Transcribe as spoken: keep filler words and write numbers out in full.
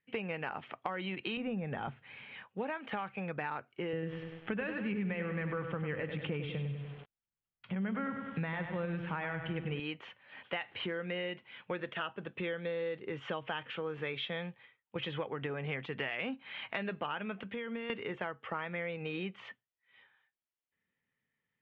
sleeping enough? Are you eating enough? What I'm talking about is, for those of you who may remember from your education, remember Maslow's hierarchy of needs, that pyramid where the top of the pyramid is self-actualization, which is what we're doing here today, and the bottom of the pyramid is our primary needs.